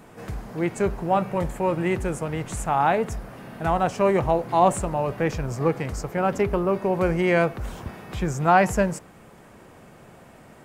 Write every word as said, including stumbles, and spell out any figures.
We took one point four liters on each side, and I want to show you how awesome our patient is looking. So if you want to take a look over here, she's nice and